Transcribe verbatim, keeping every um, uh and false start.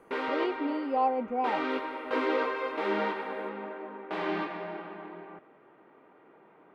Leave me your address.